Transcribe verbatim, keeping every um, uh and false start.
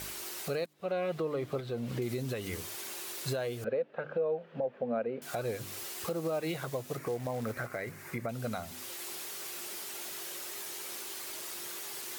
रेडफोरा दलैफोरजों दैदेनजायो, जाय रेड थाखोआव मावफुंआरि आरो फोरबोआरि हाबाफोरखौ मावनो थाखाय बिबान गोनां।